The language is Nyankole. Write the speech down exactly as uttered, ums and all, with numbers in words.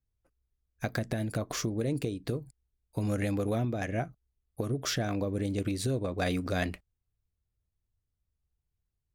akatandika kushuubura enkaito omu rurembo rwa Mbarara orurikushangwa Burengero-izooba bwa Uganda.